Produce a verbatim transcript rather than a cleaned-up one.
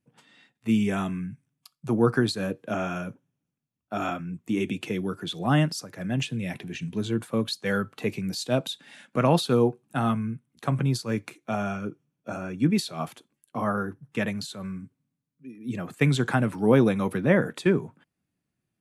the um, the workers at uh, um, the A B K Workers Alliance, like I mentioned, the Activision Blizzard folks, they're taking the steps. But also um, companies like uh, uh, Ubisoft are getting some, you know, things are kind of roiling over there too.